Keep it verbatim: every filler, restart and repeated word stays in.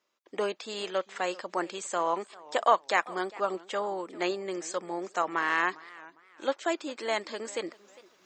โดยที่รถไฟขบวนที่สองจะออกจากเมืองกวางโจวในหนึ่งชั่วโมงต่อมารถไฟที่แล่นถึงเส้น